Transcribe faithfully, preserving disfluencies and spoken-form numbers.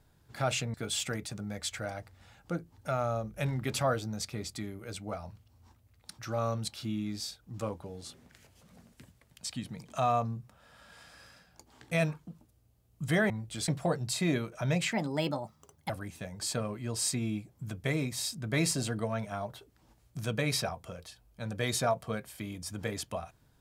Percussion goes straight to the mix track, but um, and guitars in this case do as well. Drums, keys, vocals. Excuse me. Um, and very just important too, I make sure and label everything. So you'll see the bass, the basses are going out, the bass output, and the bass output feeds the bass bus.